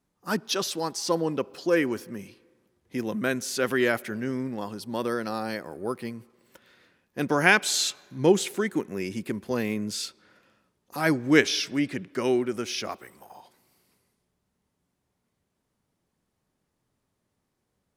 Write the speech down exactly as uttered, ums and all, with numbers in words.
I just want someone to play with me, he laments every afternoon while his mother and I are working. And perhaps most frequently he complains, I wish we could go to the shopping mall.